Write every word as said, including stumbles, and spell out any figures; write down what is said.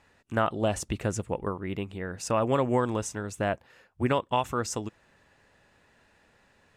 not less because of what we're reading here. So I want to warn listeners that we don't offer a solution.